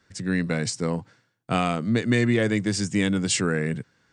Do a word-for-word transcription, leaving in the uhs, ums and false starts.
to Green Bay still. Uh, m- maybe I think this is the end of the charade.